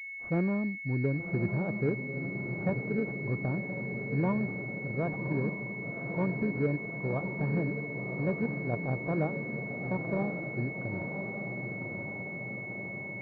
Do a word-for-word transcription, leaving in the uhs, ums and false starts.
ᱥᱟᱱᱟᱢ ᱢᱩᱞᱟᱱ ᱥᱩᱵᱤᱫᱷᱟ ᱟᱛᱮ ᱪᱷᱟᱛᱨᱤᱥ ᱜᱚᱴᱟᱝ ᱞᱟᱣᱩᱱᱡ ᱨᱟᱥᱴᱨᱤᱭᱚ ᱠᱚᱱᱴᱤᱱᱡᱮᱱᱴ ᱠᱚᱣᱟᱜ ᱛᱟᱦᱮᱱ ᱞᱟᱹᱜᱤᱫ ᱞᱟᱛᱟᱨ ᱛᱟᱞᱟ ᱥᱟᱯᱲᱟᱣ ᱦᱩᱭᱩᱜ ᱠᱟᱱᱟ।